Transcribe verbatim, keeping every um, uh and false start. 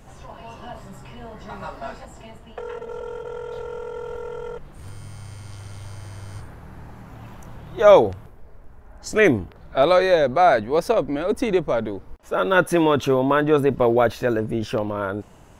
Yo, Slim. Hello, yeah, Badge. What's up, man? What's the pado? It's not nothing much, yo. Man, just dey watch television, man.